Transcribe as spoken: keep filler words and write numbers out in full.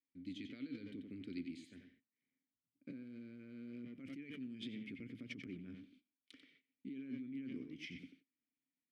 digitale dal tuo punto di vista? Uh, partirei con un esempio perché faccio prima. Era il duemiladodici.